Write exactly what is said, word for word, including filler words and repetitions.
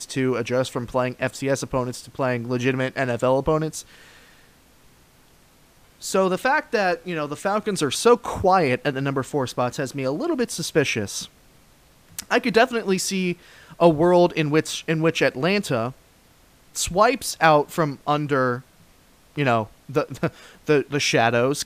to adjust from playing F C S opponents to playing legitimate N F L opponents. So the fact that, you know, the Falcons are so quiet at the number four spots has me a little bit suspicious. I could definitely see a world in which in which Atlanta swipes out from under, you know, the the, the, the shadows,